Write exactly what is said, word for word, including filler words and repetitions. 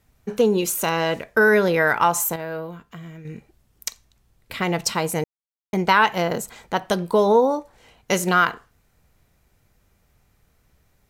thing you said earlier also um, kind of ties in, and that is that the goal is not